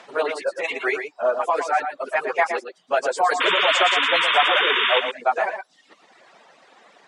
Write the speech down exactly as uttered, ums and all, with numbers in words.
really to any degree. Uh, my father's side of the family are Catholic, but as far as biblical instruction, things about what I know anything about that.